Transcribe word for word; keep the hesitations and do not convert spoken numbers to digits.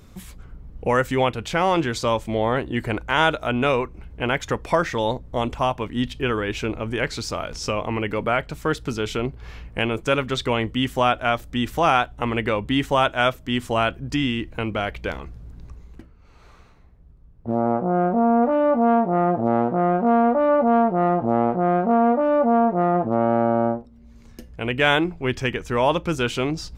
Or if you want to challenge yourself more, you can add a note, an extra partial, on top of each iteration of the exercise. So I'm going to go back to first position, and instead of just going B flat, F, B flat, I'm going to go B flat, F, B flat, D, and back down. And again, we take it through all the positions.